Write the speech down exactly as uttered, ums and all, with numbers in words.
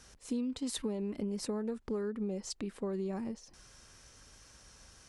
seemed to swim in a sort of blurred mist before the eyes.